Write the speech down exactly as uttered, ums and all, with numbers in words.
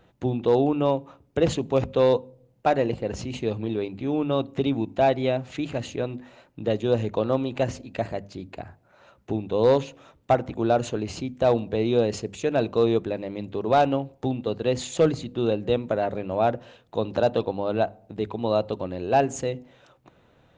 Punto uno. Presupuesto para el ejercicio dos mil veintiuno, tributaria, fijación de ayudas económicas y caja chica. Punto dos. Particular solicita un pedido de excepción al Código de Planeamiento Urbano. Punto tres. Solicitud del D E M para renovar contrato de comodato con el ALCE.